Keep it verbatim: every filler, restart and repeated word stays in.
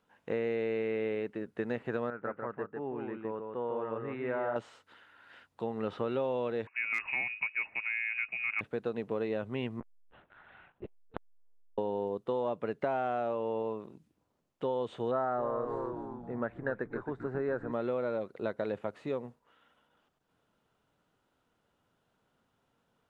eh, te- tenés que tomar el transporte público todos los días, con los olores, respeto ni por ellas mismas, o todo apretado, todos sudados. Imagínate que justo ese día se malogra la, la calefacción.